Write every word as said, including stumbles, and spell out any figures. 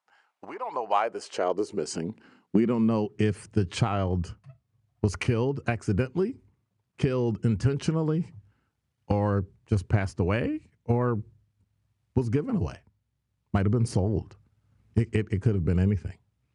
We don't know why this child is missing. We don't know if the child was killed accidentally, killed intentionally, or just passed away, or was given away. Might have been sold. It, it, it could have been anything.